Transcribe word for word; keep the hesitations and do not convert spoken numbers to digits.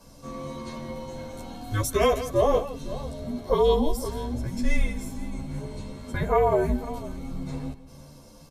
Now stop, stop. Pose. Say cheese. Say hi.